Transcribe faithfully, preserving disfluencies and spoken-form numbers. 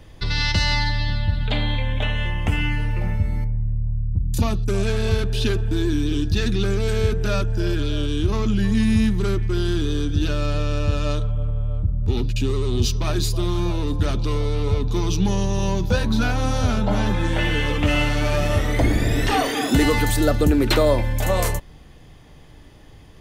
Fate psiete, γεγλέτατε, όλοι βρε παιδιά. Όποιος πάει στον κάτω κόσμο δεν ξαναγυρνά. Λίγο πιο ψηλά από τον ημιτό.